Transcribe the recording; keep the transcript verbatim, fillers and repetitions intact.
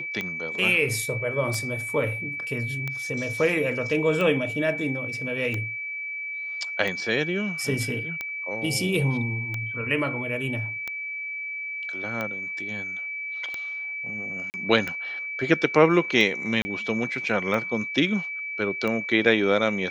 ¿verdad? Eso, perdón, se me fue. Que se me fue, lo tengo yo, imagínate, y, no, y se me había ido. ¿En serio? Sí, ¿En sí. serio? Oh. Y sí, es un problema comer harina. Claro, entiendo. Oh, bueno, fíjate, Pablo, que me gustó mucho charlar contigo, pero tengo que ir a ayudar a mi